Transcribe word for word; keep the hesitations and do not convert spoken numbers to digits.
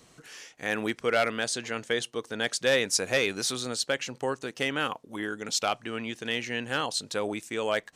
And we put out a message on Facebook the next day and said, hey, this was an inspection report that came out. We're going to stop doing euthanasia in-house until we feel like